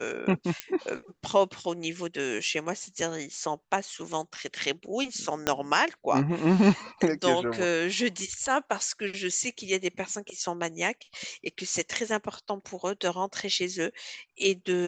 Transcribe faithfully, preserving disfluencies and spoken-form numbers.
heu heu, propre au niveau de chez moi, c'est-à-dire il sent pas souvent très, très bon, il sent normal, quoi. Mmh mh, mmh mh. OK, je Donc vois. heu, je dis ça parce que je sais qu'il y a des personnes qui sont maniaques et que c'est très important pour eux de rentrer chez eux et de